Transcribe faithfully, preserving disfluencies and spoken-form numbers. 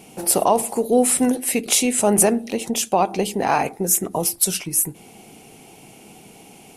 Dazu aufgerufen, Fidschi von sämtlichen sportlichen Ereignissen auszuschließen.